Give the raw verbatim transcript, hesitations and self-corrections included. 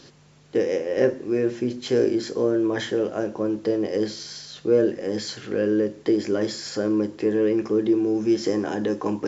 the app will feature its own martial art content as well as royalties licensed material including movies and other components